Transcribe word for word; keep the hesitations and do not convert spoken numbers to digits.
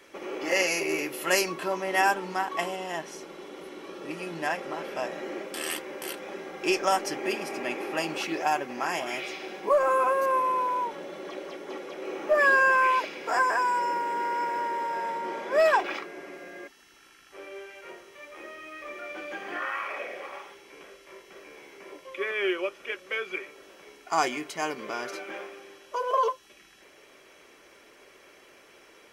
Yay, flame coming out of my ass. Reunite my fire. Eat lots of bees to make flame shoot out of my ass. Whoa! Ah, ah, ah. Okay, let's get busy. Oh, you tell him, Buzz.